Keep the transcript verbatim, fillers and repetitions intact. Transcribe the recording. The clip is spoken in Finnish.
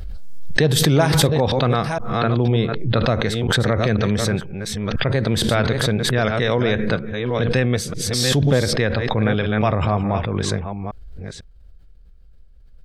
Tietysti lähtökohtana tämän Lumi-datakeskuksen rakentamisen, rakentamispäätöksen jälkeen oli, että me teemme supertietokoneelle parhaan mahdollisen